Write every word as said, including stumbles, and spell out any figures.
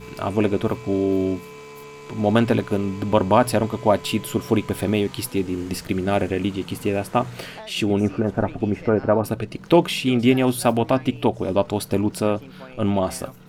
a avut legătură cu momentele când bărbații aruncă cu acid sulfuric pe femei, o chestie din discriminare, religie, chestia de asta, și un influencer a făcut mișto de treaba asta pe TikTok și indienii au sabotat TikTok-ul, i-au dat o steluță în masă.